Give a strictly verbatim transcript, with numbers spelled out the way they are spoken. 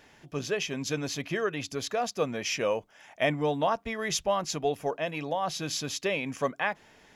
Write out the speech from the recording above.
positions in the securities discussed on this show and will not be responsible for any losses sustained from act.